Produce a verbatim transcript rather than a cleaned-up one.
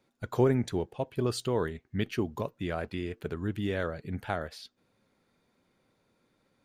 According to a popular story, Mitchell got the idea for the Riviera in Paris.